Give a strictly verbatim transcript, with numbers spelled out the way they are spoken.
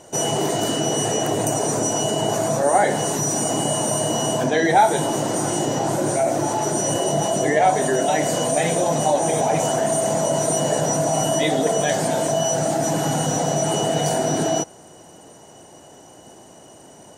Alright. And there you have it. There you have it, your nice mango and jalapeno ice cream. Maybe lick next time.